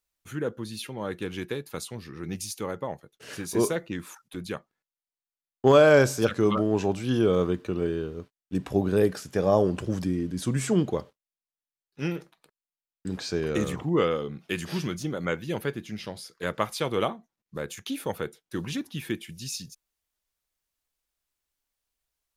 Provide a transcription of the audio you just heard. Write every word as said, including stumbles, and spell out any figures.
vu la position dans laquelle j'étais, de toute façon, je, je n'existerais pas, en fait. C'est c'est Oh, ça qui est fou de te dire. ouais, c'est-à-dire que bon, aujourd'hui, euh, avec les, les progrès, et cetera, on trouve des, des solutions, quoi. Mm. Donc c'est. Et du euh, coup, euh, et du coup, je me dis, ma, ma vie, en fait, est une chance. Et à partir de là, bah, tu kiffes, en fait. Tu es obligé de kiffer. Tu te dis, si